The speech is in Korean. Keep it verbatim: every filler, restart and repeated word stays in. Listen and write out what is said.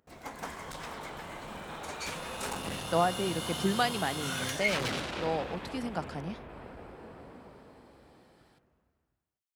너한테 이렇게 불만이 많이 있는데 너 어떻게 생각하니?